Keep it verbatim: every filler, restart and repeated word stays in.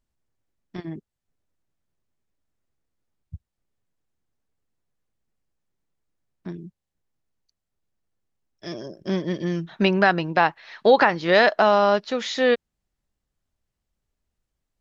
嗯嗯。嗯嗯嗯嗯，明白明白。我感觉呃，就是